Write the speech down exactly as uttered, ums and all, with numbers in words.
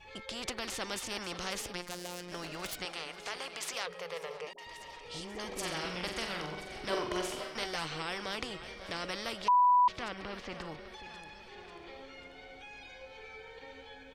ಈ ಕೀಟಗಳ ಸಮಸ್ಯೆ ನಿಭಾಯಿಸಬೇಕಲ್ಲ ಅನ್ನೋ ಯೋಚನೆಗೆ ತಲೆ ಬಿಸಿ ಆಗ್ತದೆ ನನಗೆ. ಇನ್ನೊಂದ್ಸಲ ಮಿಡತೆಗಳು ನಮ್ಮ ಫಸಲನ್ನೆಲ್ಲ ಹಾಳು ಮಾಡಿ ನಾವೆಲ್ಲ ಎಷ್ಟು ಅನುಭವಿಸಿದ್ವು.